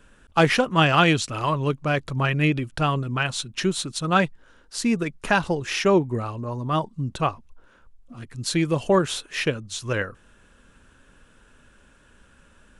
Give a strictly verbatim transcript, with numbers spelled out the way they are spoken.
I shut my eyes now and look back to my native town in Massachusetts, and I see the cattle showground on the mountain top. I can see the horse sheds there.